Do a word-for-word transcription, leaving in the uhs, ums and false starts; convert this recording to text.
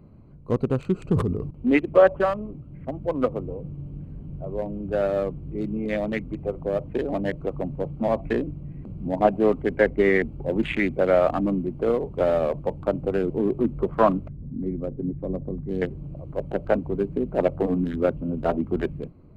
কতটা সুষ্ঠু হলো? নির্বাচন সম্পন্ন হলো এবং এই নিয়ে অনেক বিতর্ক আছে, অনেক রকম প্রশ্ন আছে। মহাজোট এটাকে অবশ্যই তারা আনন্দিত, পক্ষান্তরে ঐক্যফ্রন্ট নির্বাচনী ফলাফলকে প্রত্যাখ্যান করেছে, তারা পুনর্নির্বাচনের দাবি করেছে।